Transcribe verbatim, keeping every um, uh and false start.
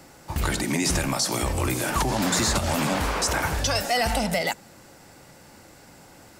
Každý minister má svojho oligarchu a musí sa o ňo starať. Čo je veľa, to je veľa.